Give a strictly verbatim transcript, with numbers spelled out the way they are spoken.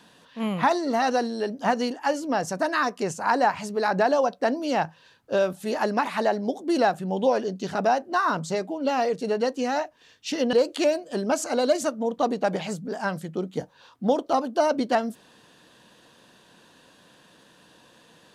هل هذا هذه الأزمة ستنعكس على حزب العدالة والتنمية في المرحلة المقبلة في موضوع الانتخابات؟ نعم، سيكون لها ارتداداتها شئنا، لكن المسألة ليست مرتبطة بحزب الآن في تركيا، مرتبطة بتنفيذ